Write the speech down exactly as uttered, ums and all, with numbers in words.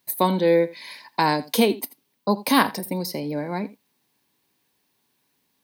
founder uh, Kate, oh Kat, I think we say you're right.